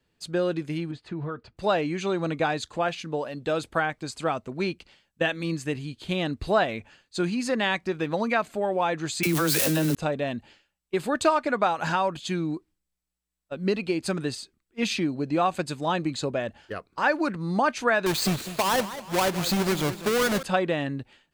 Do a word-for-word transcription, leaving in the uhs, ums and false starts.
possibility that he was too hurt to play. Usually when a guy's questionable and does practice throughout the week, that means that he can play. So he's inactive. They've only got four wide receivers and then the tight end. If we're talking about how to mitigate some of this issue with the offensive line being so bad, yep. I would much rather see five wide receivers or four and a tight end